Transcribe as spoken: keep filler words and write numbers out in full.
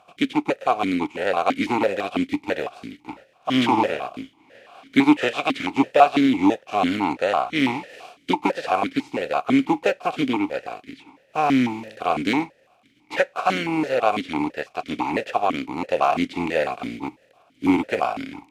기축회사가 있는 곳에 이소래가 기축회였습니다. 이소래. 그리고 제가 자주 빠지는 유혹가 있는데 똑같이 잘못했습니다. 그럼 똑같은 수도를 배달이죠. 사람들 착한 사람이 잘못했다. 그 많이 쳐가는 거, 그 많이 징계하는 거, 이렇게 많아요.